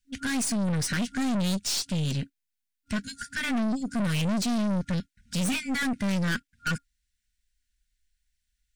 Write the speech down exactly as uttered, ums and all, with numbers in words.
階層の最下位に位置している。他国からの多くの エヌジーオー と慈善団体が